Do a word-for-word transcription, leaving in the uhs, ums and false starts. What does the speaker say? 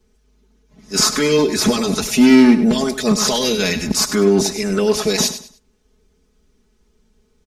The school is one of the few non-consolidated schools in Northwest